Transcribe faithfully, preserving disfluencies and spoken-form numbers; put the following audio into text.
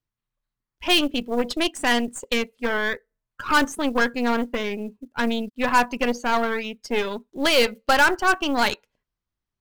paying people, which makes sense if you're constantly working on a thing. I mean, you have to get a salary to live, but I'm talking like